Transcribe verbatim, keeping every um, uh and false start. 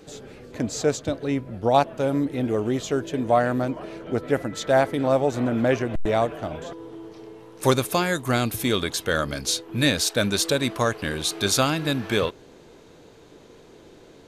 Consistently brought them into a research environment with different staffing levels and then measured the outcomes. For the fire ground field experiments, NIST and the study partners designed and built